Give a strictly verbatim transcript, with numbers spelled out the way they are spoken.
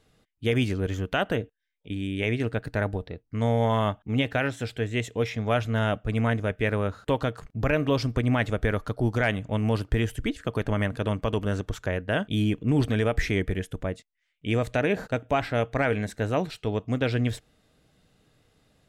Я видел результаты, и я видел, как это работает. Но мне кажется, что здесь очень важно понимать, во-первых, то, как бренд должен понимать, во-первых, какую грань он может переступить в какой-то момент, когда он подобное запускает, да, и нужно ли вообще ее переступать. И, во-вторых, как Паша правильно сказал, что вот мы даже не